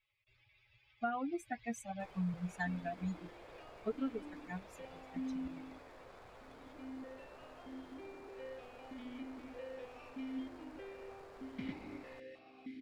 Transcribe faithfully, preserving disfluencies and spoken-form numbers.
Paola está casada con Gonzalo Garrido, otro destacado ciclista chileno.